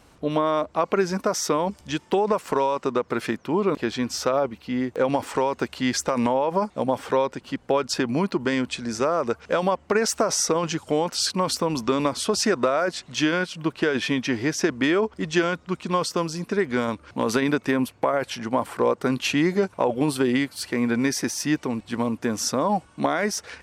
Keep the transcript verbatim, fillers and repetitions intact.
uma apresentação de toda a frota da prefeitura, que a gente sabe que é uma frota que está nova, é uma frota que pode ser muito bem utilizada, é uma prestação de contas que nós estamos dando à sociedade diante do que a gente recebeu e diante do que nós estamos entregando. Nós ainda temos parte de uma frota antiga, alguns veículos que ainda necessitam de manutenção, mas